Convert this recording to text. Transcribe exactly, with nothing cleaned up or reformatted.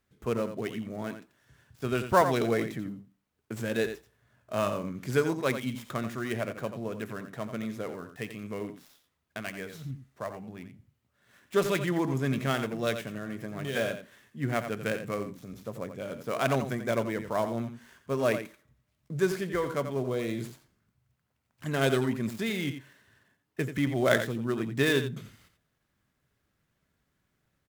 put up what you want. So there's probably a way to vet it, because um, it looked like each country had a couple of different companies that were taking votes, and I guess probably, just like you would with any kind of election or anything like that, you have to vet votes and stuff like that. So I don't think that'll be a problem. But, like, this could go a couple of ways, and either we can see if people actually really did